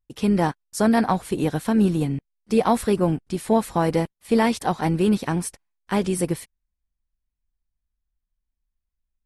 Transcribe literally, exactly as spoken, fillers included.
die Kinder, sondern auch für ihre Familien. Die Aufregung, die Vorfreude, vielleicht auch ein wenig Angst, all diese Gefühle